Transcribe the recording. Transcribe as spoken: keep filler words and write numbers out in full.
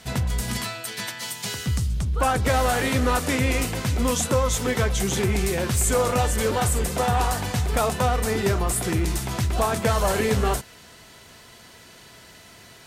Поговорим на «ты», ну что ж мы как чужие, все развела судьба, коварные мосты. Поговорим на